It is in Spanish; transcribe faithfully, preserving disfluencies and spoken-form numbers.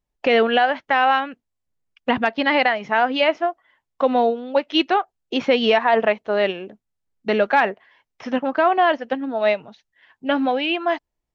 que de un lado estaban las máquinas de granizados y eso, como un huequito, y seguías al resto del, del local. Nosotros como cada uno de nosotros nos movemos. Nos movimos,